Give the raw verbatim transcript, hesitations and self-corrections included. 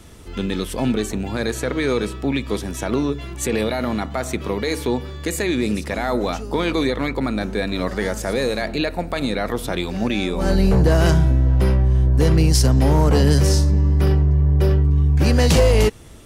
donde los hombres y mujeres servidores públicos en salud celebraron la paz y progreso que se vive en Nicaragua, con el gobierno del comandante Daniel Ortega Saavedra y la compañera Rosario Murillo. Linda de mis amores.